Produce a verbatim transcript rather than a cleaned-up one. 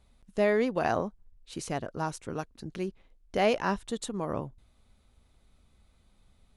"Very well," she said at last reluctantly. "Day after tomorrow."